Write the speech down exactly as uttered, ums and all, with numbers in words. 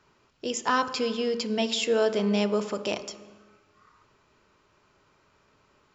It's up to you to make sure they never forget.